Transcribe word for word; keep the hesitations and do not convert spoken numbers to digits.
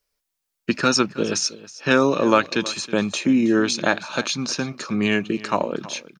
Because of this, Hill elected to spend two years at Hutchinson Community College.